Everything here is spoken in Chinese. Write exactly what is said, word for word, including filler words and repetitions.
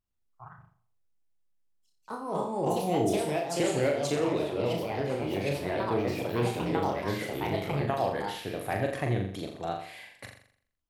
哦，其实其实其实我觉得我是属于什么呀？就是我是属于我是属于我是属于每天绕着吃的，凡是看见饼了。